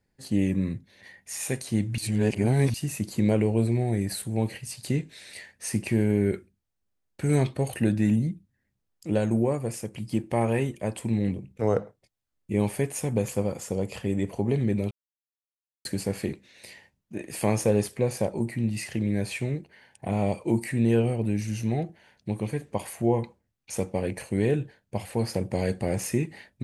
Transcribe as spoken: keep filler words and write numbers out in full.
qui est, c'est ça qui est visuel ici, c'est qui malheureusement est souvent critiqué, c'est que peu importe le délit, la loi va s'appliquer pareil à tout le monde. Ouais. Et en fait, ça, bah, ça va, ça va créer des problèmes, mais d'un ce que ça fait. Enfin, ça laisse place à aucune discrimination, à aucune erreur de jugement. Donc en fait, parfois, ça paraît cruel, parfois, ça ne le paraît pas assez.